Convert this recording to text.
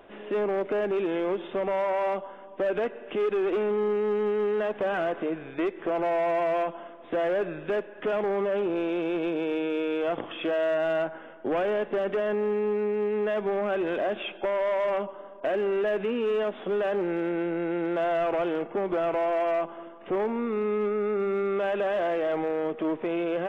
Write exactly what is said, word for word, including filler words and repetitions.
نيسرك لليسرى فذكر إن نفعت الذكرى سيذكر من يخشى ويتجنبها الأشقى الذي يصلى النار الكبرى ثم لا يموت فيها